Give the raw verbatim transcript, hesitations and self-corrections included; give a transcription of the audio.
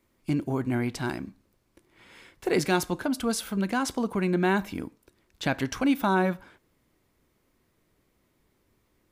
in ordinary time. Today's Gospel comes to us from the Gospel according to Matthew, chapter twenty-five,